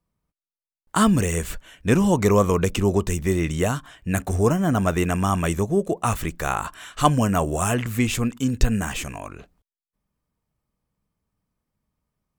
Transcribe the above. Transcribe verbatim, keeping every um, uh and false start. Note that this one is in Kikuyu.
AMREF nĩ rũhonge rwathondekirwo gũteithĩrĩria na kũhũrana na mathĩna ma maitho gũkũ Africa hamwe na World Vision International.